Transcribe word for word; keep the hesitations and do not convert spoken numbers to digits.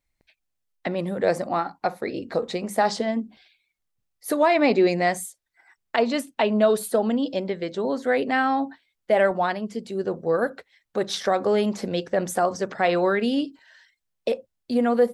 I mean, who doesn't want a free coaching session? So why am I doing this? I just, I know so many individuals right now that are wanting to do the work, but struggling to make themselves a priority. It, you know, the,